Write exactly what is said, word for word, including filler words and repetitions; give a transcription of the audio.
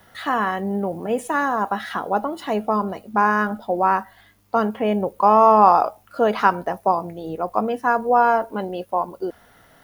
ค่ะ หนูไม่ทราบอะค่ะว่าต้องใช้ฟอร์มไหนบ้าง เพราะว่าตอนเทรนหนูก็เคยทำแต่ฟอร์มนี้ แล้วก็ไม่ทราบว่ามันมีฟอร์มอื่น